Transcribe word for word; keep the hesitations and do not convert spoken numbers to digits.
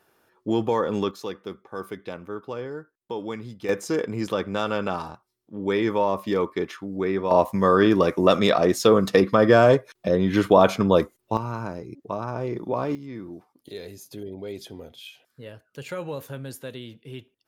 Will Barton looks like the perfect Denver player, but when he gets it and he's like, nah, nah, nah, wave off Jokic, wave off Murray, like, let me I S O and take my guy, and you're just watching him like, why? Why? Why you? Yeah, he's doing way too much. Yeah, the trouble with him is that he, he